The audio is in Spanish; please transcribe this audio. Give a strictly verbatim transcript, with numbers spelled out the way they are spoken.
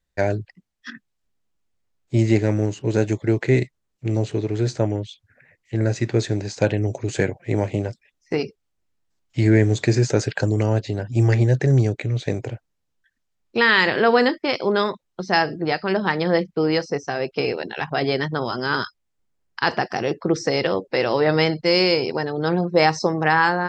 real. Y digamos, o sea, yo creo que nosotros estamos en la situación de estar en un crucero, imagínate, Sí. y vemos que se está acercando una ballena. Imagínate el miedo que nos entra. Claro, lo bueno es que uno, o sea, ya con los años de estudio se sabe que, bueno, las ballenas no van a atacar el crucero, pero obviamente, bueno, uno los ve asombradas